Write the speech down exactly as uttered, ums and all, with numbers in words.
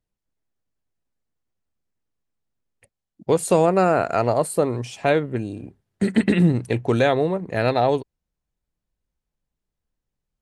بص، هو انا انا اصلا مش حابب ال... الكليه عموما، يعني انا عاوز.